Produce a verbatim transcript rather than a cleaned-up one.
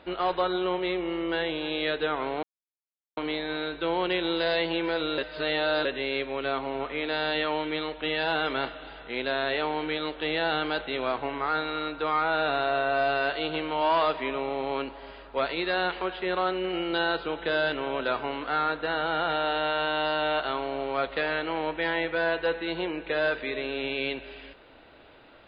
أضل ممن يدعو من دون الله من سيستجيب له إلى يوم القيامة إلى يوم القيامة وهم عن دعائهم غافلون وإذا حشر الناس كانوا لهم أعداء وكانوا بعبادتهم كافرين